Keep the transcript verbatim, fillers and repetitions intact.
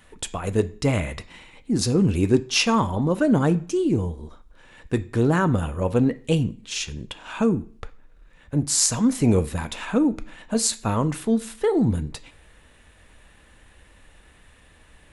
by the dead is only the charm of an ideal, the glamour of an ancient hope, and something of that hope has found fulfilment